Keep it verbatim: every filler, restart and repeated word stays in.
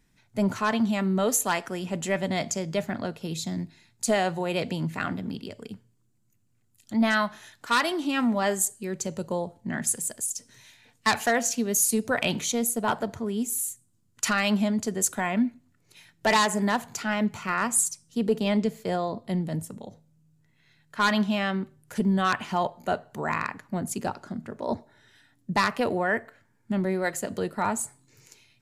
then Cottingham most likely had driven it to a different location to avoid it being found immediately. Now, Cottingham was your typical narcissist. At first, he was super anxious about the police tying him to this crime, but as enough time passed, he began to feel invincible. Cottingham could not help but brag once he got comfortable. Back at work, remember he works at Blue Cross?